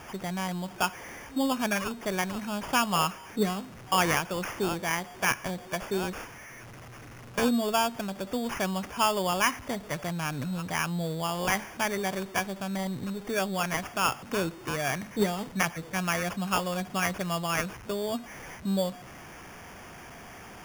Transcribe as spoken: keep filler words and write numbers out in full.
sitä näin, mutta mullahan on itselläni ihan sama ja. ajatus siitä, että, että siis ei mulla välttämättä tuu semmoista halua lähteä tekemään mihinkään muualle. Välillä riittää se tonne niin työhuoneesta keittiöön näkyttämään, jos mä haluan, että maisema vaihtuu. Mut